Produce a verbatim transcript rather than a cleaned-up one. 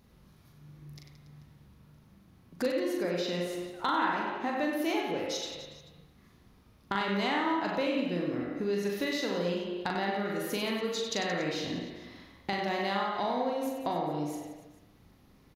Goodness gracious, I have been sandwiched. I am now a baby boomer who is officially a member of the sandwich generation, and I now always, always